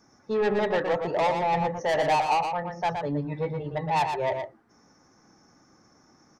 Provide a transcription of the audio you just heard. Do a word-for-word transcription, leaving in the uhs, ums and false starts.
He remembered what the old man had said about offering something you didn't even have yet.